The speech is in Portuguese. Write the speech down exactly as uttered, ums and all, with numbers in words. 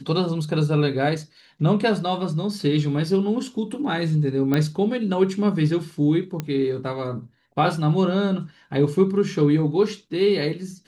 Todas as músicas eram legais. Não que as novas não sejam, mas eu não escuto mais, entendeu? Mas como ele, na última vez eu fui, porque eu tava quase namorando, aí eu fui pro show e eu gostei, aí eles